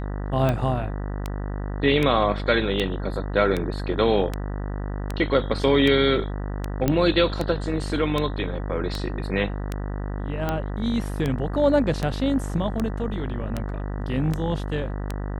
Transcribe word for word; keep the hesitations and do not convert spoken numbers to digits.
はいはで、今、二人の家に飾ってあるんですけど、結構やっぱそういう思い出を形にするものっていうのはやっぱ嬉しいですね。い。いやー、いいっすよね。僕もなんか写真スマホで撮るよりはなんか現像して